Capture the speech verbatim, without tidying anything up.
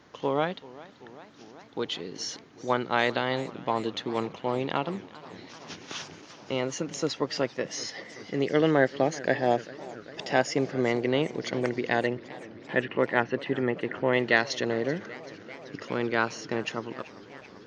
chloride, which is one iodine bonded to one chlorine atom. And the synthesis works like this. In the Erlenmeyer flask, I have potassium permanganate, which I'm going to be adding hydrochloric acid to to make a chlorine gas generator. The chlorine gas is going to travel up